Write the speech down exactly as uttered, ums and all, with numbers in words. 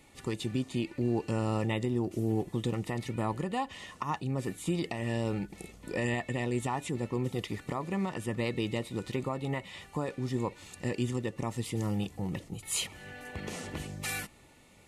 koji će biti u e, nedelju u Kulturnom centru Beograda, a ima za cilj e, re, realizaciju dakle, umetničkih programa za bebe i decu do tri godine koje uživo e, izvode profesionalni umetnici.